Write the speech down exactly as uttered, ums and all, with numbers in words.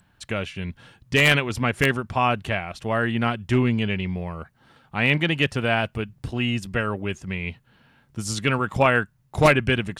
discussion. Dan, it was my favorite podcast. Why are you not doing it anymore? I am going to get to that, but please bear with me. This is going to require quite a bit of explaining.